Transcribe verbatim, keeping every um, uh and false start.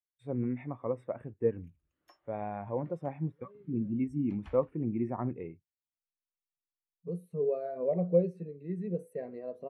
خصوصًا إن إحنا خلاص في آخر ترم، فهو أنت صحيح مستواك في الإنجليزي مستواك في الإنجليزي عامل إيه؟ بُص، هو هو أنا كويس في الإنجليزي، بس يعني أنا بصراحة